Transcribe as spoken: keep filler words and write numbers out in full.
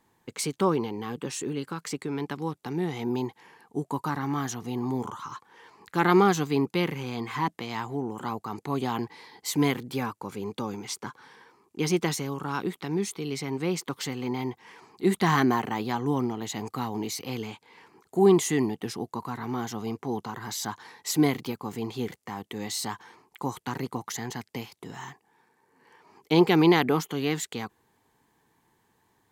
Yksi toinen näytös yli kaksikymmentä vuotta myöhemmin, ukko Karamazovin murha. Karamazovin perheen häpeä hulluraukan pojan Smerdjakovin toimesta. Ja sitä seuraa yhtä mystillisen veistoksellinen, yhtä hämärä ja luonnollisen kaunis ele, kuin synnytys ukko Karamazovin puutarhassa Smerdjakovin hirttäytyessä kohta rikoksensa tehtyään. Enkä minä Dostojevskia